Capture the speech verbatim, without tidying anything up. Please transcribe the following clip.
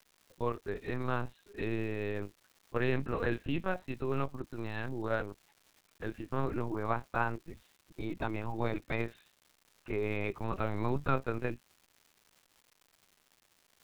Por, es más, eh, por ejemplo, el FIFA sí tuve la oportunidad de jugar. El FIFA lo jugué bastante. Y también jugué el P E S, que como también me gusta bastante el